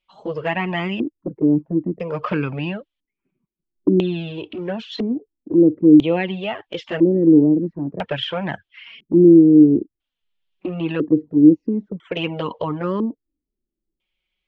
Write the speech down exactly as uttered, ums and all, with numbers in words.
juzgar a nadie, porque bastante tengo con lo mío, y no sé lo que yo haría estando en el lugar de esa otra persona, ni, ni lo que estuviese sufriendo o no,